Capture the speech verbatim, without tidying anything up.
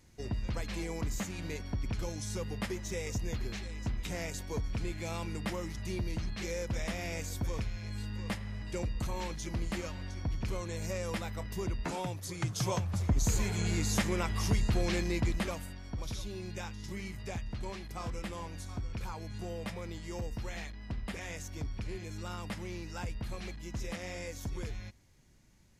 Right there on the cement, the ghost of a bitch ass nigga. Casper, nigga, I'm the worst demon you could ever ask for. Don't conjure me up. You burning hell like I put a bomb to your truck. Insidious when I creep on a nigga enough. Machine dot, breathe that, gunpowder lungs. Powerball money off rap. Basking in the lime green light, come and get your ass whipped.